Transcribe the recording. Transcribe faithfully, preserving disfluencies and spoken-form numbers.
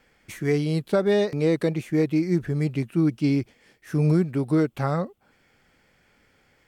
学因这边我跟的学的有平民的主机，雄安度过汤。